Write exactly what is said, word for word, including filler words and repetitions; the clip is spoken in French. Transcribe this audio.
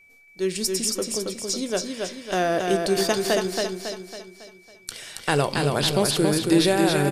de justice, de justice reproductive, reproductive euh, et de, de faire famille. Alors, alors, je pense que déjà, déjà